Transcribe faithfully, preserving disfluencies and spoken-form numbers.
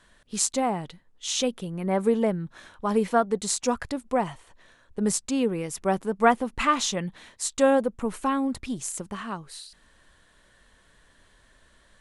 He stared, shaking in every limb, while he felt the destructive breath, the mysterious breath, the breath of passion, stir the profound peace of the house.